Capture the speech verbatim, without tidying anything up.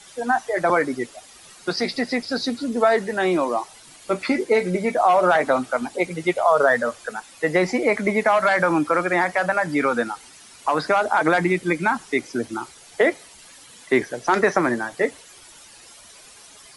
है ना, ये डबल डिजिट है, तो सिक्सटी सिक्स से सिक्स डिवाइड नहीं होगा, तो फिर एक डिजिट और राइट डाउन करना, एक डिजिट और राइट डाउन करना। तो जैसे ही एक डिजिट और राइट डाउन करोगे तो यहाँ क्या देना, जीरो देना, और उसके बाद अगला डिजिट लिखना, सिक्स लिखना। ठीक ठीक सर, शांति समझना। ठीक।